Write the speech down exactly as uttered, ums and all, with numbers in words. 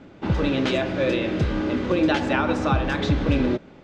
Putting in the effort in and putting that doubt aside and actually putting the